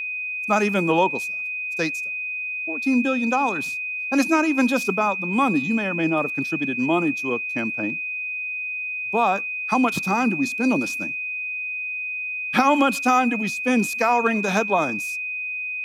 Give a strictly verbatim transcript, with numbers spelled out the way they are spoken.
It's not even the local stuff, state stuff. fourteen billion dollars. And it's not even just about the money. You may or may not have contributed money to a campaign. But how much time do we spend on this thing? How much time do we spend scouring the headlines?